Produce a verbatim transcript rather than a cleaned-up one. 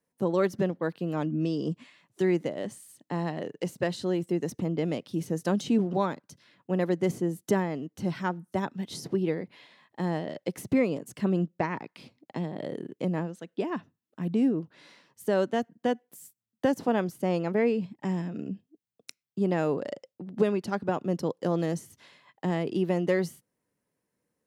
the Lord's been working on me through this, uh, especially through this pandemic. He says, don't you want, whenever this is done, to have that much sweeter uh, experience coming back? Uh, and I was like, yeah, I do. So that that's that's what I'm saying. I'm very, um, you know, when we talk about mental illness, uh, even there's